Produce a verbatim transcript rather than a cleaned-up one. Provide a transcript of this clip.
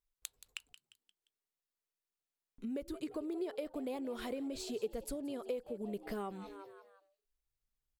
Metu ikũmi nĩyo ĩkũneanwo harĩ mĩciĩ ĩtatũ nĩyo ĩkũgunĩka.